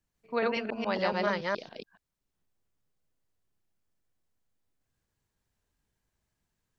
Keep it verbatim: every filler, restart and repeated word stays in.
Recuerden como la magia.